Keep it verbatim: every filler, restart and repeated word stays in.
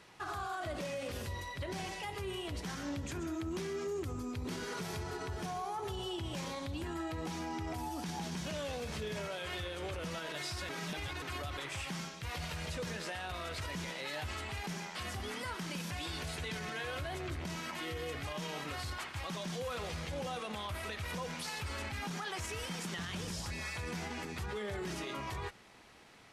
Holiday to make our dreams come true for me and you. Oh dear, oh dear, what a load of sentimental rubbish. Took us hours to get here. It's a lovely beach there, Roland. Yeah, marvellous. I got oil all over my flip-flops. Well, the sea's nice. Where is it?